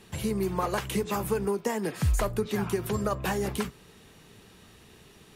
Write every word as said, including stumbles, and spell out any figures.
හිමි මලක් එබව නොදැන සතුටින් ගෙවුණ පැයකි